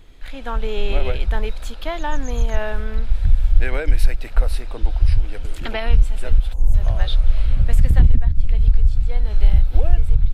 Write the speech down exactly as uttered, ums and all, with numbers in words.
Pris dans les, ouais, ouais. dans les petits cas là, mais... Euh... Et ouais, mais ça a été cassé comme beaucoup de choses. Il y a, il y a, ah bah oui, ça c'est dommage. Parce que ça fait partie de la vie quotidienne des, ouais. des épluchures.